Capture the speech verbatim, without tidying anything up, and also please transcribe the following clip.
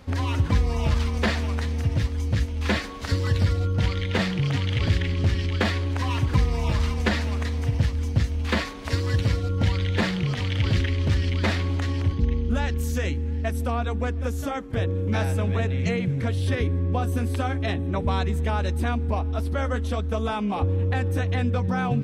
It started with the serpent, messing with Eve cause she wasn't certain. Nobody's got a temper, a spiritual dilemma. Enter in the realm